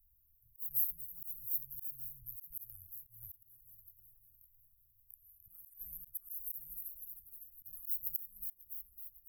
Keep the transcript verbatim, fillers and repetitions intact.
să știm cum să acționăm, să luăm decizia corectă. Dragii mei, în această zi vreau să vă spun